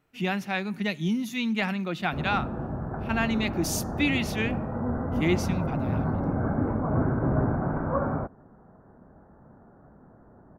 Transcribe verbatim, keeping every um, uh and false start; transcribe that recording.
귀한 사역은 그냥 인수인계하는 것이 아니라 하나님의 그 스피릿을 계승받아야 합니다.